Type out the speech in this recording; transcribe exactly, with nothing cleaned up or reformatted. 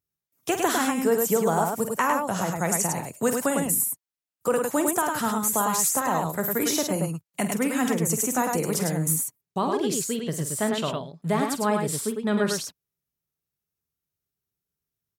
Get the high-end goods you'll love without the high price tag with Quince. Go to quince.com slash style for free shipping and three sixty-five day returns. Quality sleep is essential. That's why the Sleep Number